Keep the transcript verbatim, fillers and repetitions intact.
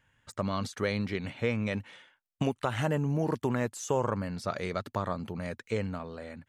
pelastamaan Strangein hengen, mutta hänen murtuneet sormensa eivät parantuneet ennalleen,